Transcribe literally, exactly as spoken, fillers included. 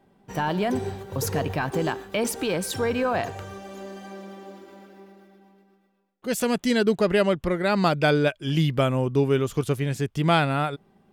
Italian o scaricate la S B S Radio app. Questa mattina dunque apriamo il programma dal Libano, dove lo scorso fine settimana